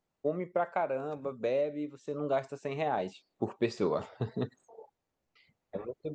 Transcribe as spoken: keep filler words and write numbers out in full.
come pra caramba, bebe e você não gasta cem reais por pessoa. É muito